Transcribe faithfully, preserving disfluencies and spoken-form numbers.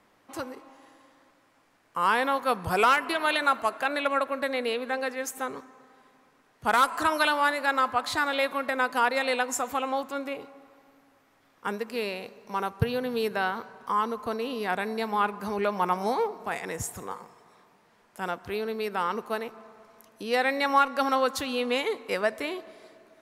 ఆయన ఒక బలాఢ్యం వలె నా పక్కన నిలబడుకుంటే నేను ఏ విధంగా చేస్తాను? పరాక్రమం గలవానిగా నా పక్షాన లేకుంటే నా కార్యాలు ఎలాగ సఫలమవుతుంది? అందుకే మన ప్రియుని మీద ఆనుకొని ఈ అరణ్య మార్గంలో మనము పయనిస్తున్నాం. తన ప్రియుని మీద ఆనుకొని ఈ అరణ్య మార్గమున వచ్చు ఈమె యువతి